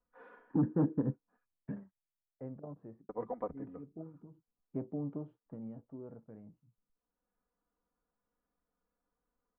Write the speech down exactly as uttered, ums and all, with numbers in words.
Entonces, por ¿qué, qué compartirlo. puntos, qué puntos tenías tú de referencia?